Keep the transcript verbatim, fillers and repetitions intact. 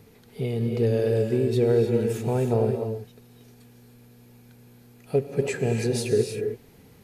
And uh, these are the final output transistors.